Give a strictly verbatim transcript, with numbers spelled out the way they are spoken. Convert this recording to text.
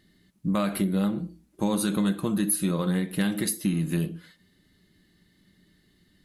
Buckingham pose come condizione che anche Stevie